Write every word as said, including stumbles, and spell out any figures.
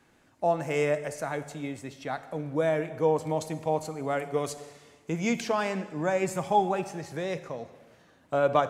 on here as to how to use this jack and where it goes, most importantly where it goes. If you try and raise the whole weight of this vehicle uh, by